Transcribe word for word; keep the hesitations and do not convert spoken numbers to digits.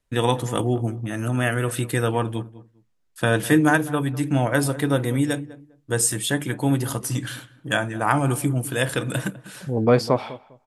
يغلطوا في ابوهم، يعني هم يعملوا فيه كده برضو. فالفيلم عارف لو بيديك موعظة كده جميلة، بس بشكل كوميدي خطير يعني اللي عملوا فيهم في الاخر ده. والله صح.